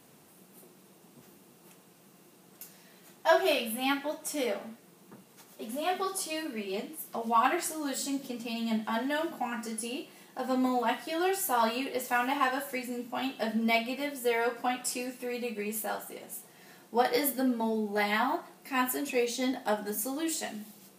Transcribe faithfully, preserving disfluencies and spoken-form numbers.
Okay, example two. Example two reads, a water solution containing an unknown quantity of a molecular solute is found to have a freezing point of negative zero point two three degrees Celsius. What is the molal concentration of the solution?